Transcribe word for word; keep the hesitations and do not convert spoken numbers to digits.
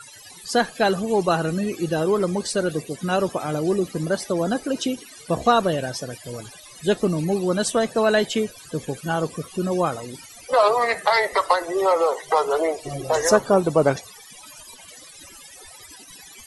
سږکال هغو بهرنیو ادارو له موږ سره د کوکنارو په اړولو کې مرسته ونه کړه چې پخوا به یې راسره کوله، ځکه نو موږ ونه سوای کولی چې د کوکنارو کښتونه واړوو. سږکال د بدخشان